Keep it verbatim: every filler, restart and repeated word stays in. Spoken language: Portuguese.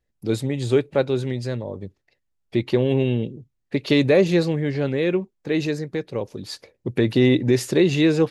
dois mil e dezoito para dois mil e dezenove. Fiquei um, fiquei dez dias no Rio de Janeiro, três dias em Petrópolis. Eu peguei, desses três dias eu